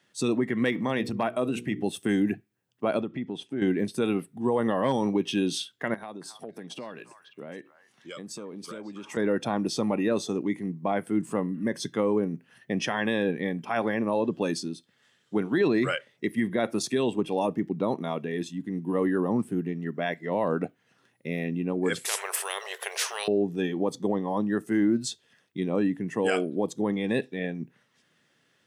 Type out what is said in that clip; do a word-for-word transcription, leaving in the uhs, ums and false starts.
so that we can make money to buy other people's food, buy other people's food instead of growing our own, which is kind of how this whole thing started, right? Yep. And so instead right. we just trade our time to somebody else so that we can buy food from Mexico and, and China and, and Thailand and all other places. When really, right. if you've got the skills, which a lot of people don't nowadays, you can grow your own food in your backyard and you know where if, it's coming from. You control the what's going on your foods. You know, you control yeah. what's going in it. And